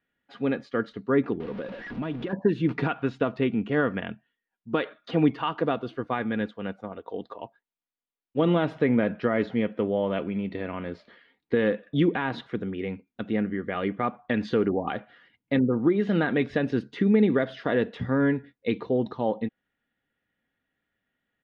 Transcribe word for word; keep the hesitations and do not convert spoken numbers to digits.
when it starts to break a little bit. My guess is you've got this stuff taken care of, man. But can we talk about this for five minutes when it's not a cold call? One last thing that drives me up the wall that we need to hit on is the you ask for the meeting at the end of your value prop, and so do I. And the reason that makes sense is too many reps try to turn a cold call into